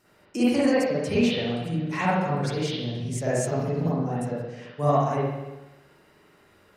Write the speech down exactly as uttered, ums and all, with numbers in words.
if his expectation, like if you have a conversation and he says something along the lines of, well, I